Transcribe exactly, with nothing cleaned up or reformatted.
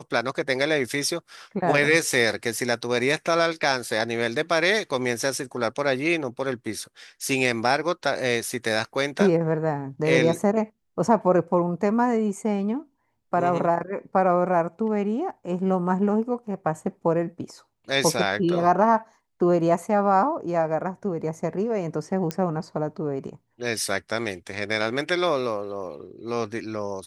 planos que tenga el edificio, Claro. puede ser que si la tubería está al alcance a nivel de pared, comience a circular por allí y no por el piso. Sin embargo, ta- eh, si te das Sí, cuenta, es verdad. Debería el... ser, eh, o sea, por, por un tema de diseño, para Ujú, ahorrar, para ahorrar tubería, es lo más lógico que pase por el piso. Porque si exacto, agarras tubería hacia abajo y agarras tubería hacia arriba y entonces usas una sola tubería. exactamente. Generalmente lo, lo, lo- lo di- los